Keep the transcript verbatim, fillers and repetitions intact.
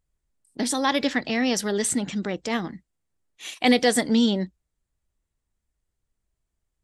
There's a lot of different areas where listening can break down. And it doesn't mean